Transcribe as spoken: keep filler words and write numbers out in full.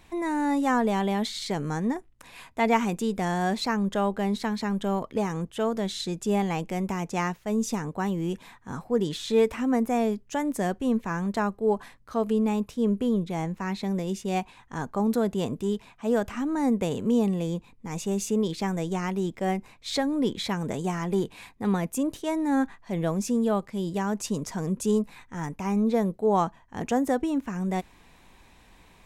那要聊聊什么呢？大家还记得上周跟上上周两周的时间来跟大家分享关于呃护理师他们在专责病房照顾 COVID 十九 病人发生的一些呃工作点滴，还有他们得面临哪些心理上的压力跟生理上的压力。那么今天呢，很荣幸又可以邀请曾经啊、呃、担任过呃专责病房的